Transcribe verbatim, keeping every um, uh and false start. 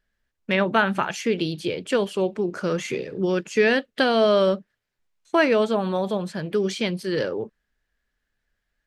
没有办法去理解，就说不科学。我觉得会有种某种程度限制了我